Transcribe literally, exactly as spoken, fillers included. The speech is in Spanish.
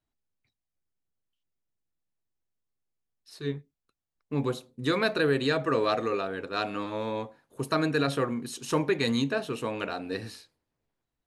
Sí. Bueno, pues yo me atrevería a probarlo, la verdad. No. Justamente las hormigas. ¿Son pequeñitas o son grandes?